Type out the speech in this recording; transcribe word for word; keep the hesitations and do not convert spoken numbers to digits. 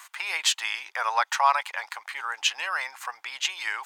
P H D in Electronic and Computer Engineering from B G U,